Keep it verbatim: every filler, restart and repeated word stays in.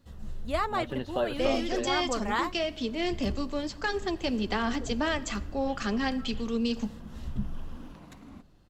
네, 현재 전국의 비는 대부분 소강 상태입니다. 하지만 작고 강한 비구름이 국